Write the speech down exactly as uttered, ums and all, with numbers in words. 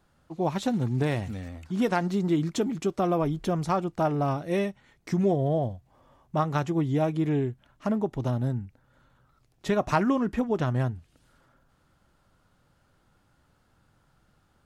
하셨는데 네. 이게 단지 이제 일 점 일조 달러와 이 점 사조 달러의 규모만 가지고 이야기를 하는 것보다는 제가 반론을 펴보자면